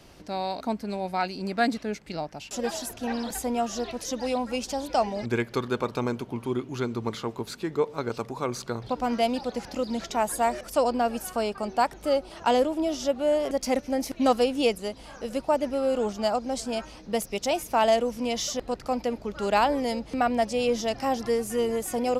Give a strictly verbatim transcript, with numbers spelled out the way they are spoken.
to kontynuowali i nie będzie to już pilotaż. Przede wszystkim seniorzy potrzebują wyjścia z domu. Dyrektor Departamentu Kultury Urzędu Marszałkowskiego Agata Puchalska. Po pandemii, po tych trudnych czasach chcą odnowić swoje kontakty, ale również, żeby zaczerpnąć nowej wiedzy. Wykłady były różne odnośnie bezpieczeństwa, ale również pod kątem kulturalnym. Mam nadzieję, że każdy z seniorów